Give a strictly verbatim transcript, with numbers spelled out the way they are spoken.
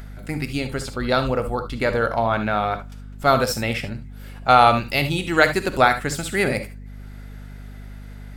I think that he and Christopher Young would have worked together on uh, Final Destination. Um, and he directed the Black Christmas remake.